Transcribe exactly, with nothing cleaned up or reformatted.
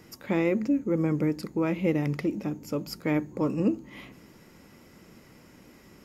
subscribed, remember to go ahead and click that subscribe button.